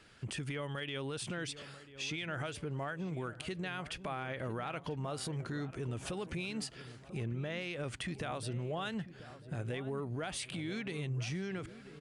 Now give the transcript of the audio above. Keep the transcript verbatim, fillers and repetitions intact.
To V O M Radio listeners, she and her husband Martin were kidnapped by a radical Muslim group in the Philippines in May of two thousand one. Uh, they were rescued in June of